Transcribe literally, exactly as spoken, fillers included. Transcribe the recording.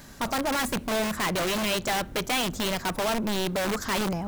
เอาตอนประมาณสิบโมงค่ะเดี๋ยวยังไงจะไปแจ้งอีกทีนะคะเพราะว่ามีเบอร์ลูกค้าอยู่แล้ว